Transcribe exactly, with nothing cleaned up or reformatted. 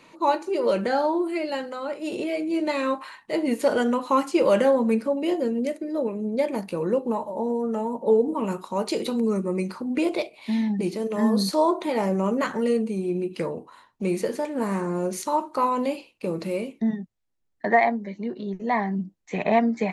Khó chịu ở đâu hay là nó ị hay như nào? Em chỉ sợ là nó khó chịu ở đâu mà mình không biết, rồi nhất lúc nhất là kiểu lúc nó nó ốm hoặc là khó chịu trong người mà mình không biết ấy, Ừ. để cho Ừ. nó sốt hay là nó nặng lên thì mình kiểu mình sẽ rất là xót con ấy, kiểu thế. Ừ. Thật ra em phải lưu ý là trẻ em trẻ